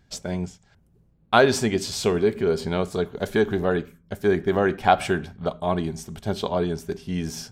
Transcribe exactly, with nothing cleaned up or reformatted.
things. I just think it's just so ridiculous, you know. It's like I feel like we've already, I feel like they've already captured the audience, the potential audience that he's